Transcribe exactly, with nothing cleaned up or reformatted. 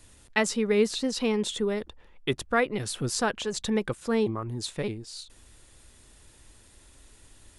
As he raised his hands to it, its brightness was such as to make a flame on his face.